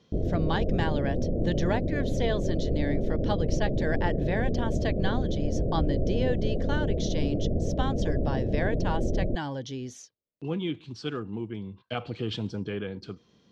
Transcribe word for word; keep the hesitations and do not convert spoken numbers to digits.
From Mike Malaret, the Director of Sales Engineering for Public Sector at Veritas Technologies on the D O D Cloud Exchange, sponsored by Veritas Technologies. When you consider moving applications and data into